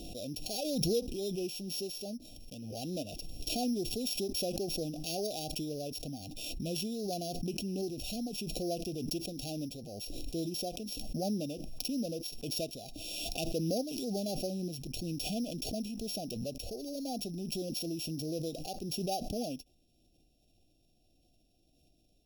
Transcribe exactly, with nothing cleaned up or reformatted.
the entire drip irrigation system in one minute. Time your first drip cycle for an hour after your lights come on. Measure your runoff, making note of how much you've collected at different time intervals, thirty seconds, one minute, two minutes, et cetera. At the moment your runoff volume is between ten and twenty percent of the total amount of nutrient solution delivered up until that point,